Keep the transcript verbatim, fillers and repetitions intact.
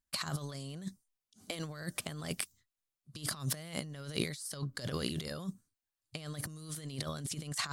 have a lane in work and like be confident and know that you're so good at what you do and like move the needle and see things happen